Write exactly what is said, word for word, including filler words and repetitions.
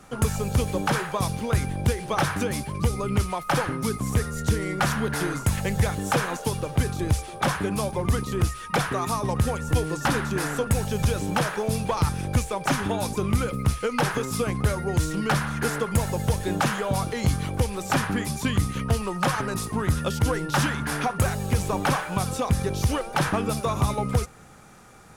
Listen to the play-by-play, day by day, rolling in my funk with sixteen switches, and got sounds for the bitches, rocking all the riches, got the hollow points for the snitches. So won't you just walk on by, cause I'm too hard to lift. And no, this ain't Aerosmith, it's the motherfucking D R E from the C P T on the rhyming spree, a straight G. How back as I pop my top, you trip, I left the hollow points